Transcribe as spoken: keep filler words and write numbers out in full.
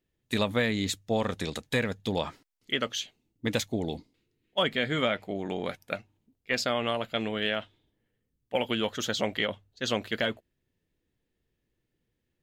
Tila V J Sportilta. Tervetuloa. Kiitoksia. Mitäs kuuluu? Oikein hyvää kuuluu, että kesä on alkanut ja polkujuoksusesonki jo, sesonki jo käy.